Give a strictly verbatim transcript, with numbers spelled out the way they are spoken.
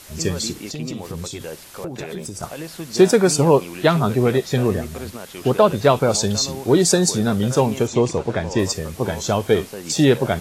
建设经济模式，物价一直涨，所以这个时候央行就会陷入两难：我到底要不要升息？我一升息呢，民众就缩手，不敢借钱，不敢消费，企业不敢